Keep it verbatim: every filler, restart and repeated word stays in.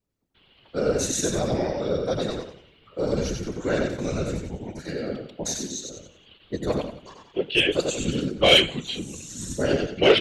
Euh, si c'est vraiment euh, pas bien, euh, je peux quand même prendre un avion pour rentrer euh, en Suisse. Et toi? Ok. Toi, tu... Bah écoute, ouais. moi